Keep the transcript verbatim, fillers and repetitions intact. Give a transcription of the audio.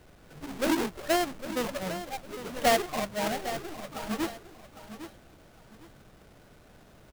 quatre-vingts